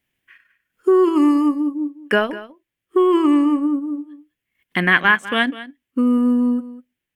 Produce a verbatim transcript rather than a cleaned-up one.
Ooh, go, ooh. And that last one, ooh.